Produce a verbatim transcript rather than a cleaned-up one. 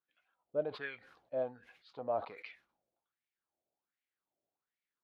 lenitive, and stomachic.